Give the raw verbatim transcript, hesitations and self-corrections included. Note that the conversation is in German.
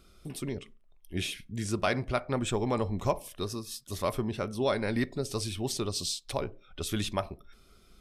Funktioniert. Ich, diese beiden Platten habe ich auch immer noch im Kopf. Das ist, das war für mich halt so ein Erlebnis, dass ich wusste, das ist toll. Das will ich machen.